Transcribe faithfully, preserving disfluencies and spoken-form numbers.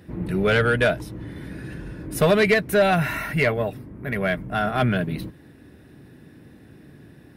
do whatever it does. So let me get, uh, yeah, well, anyway, uh, I'm going to be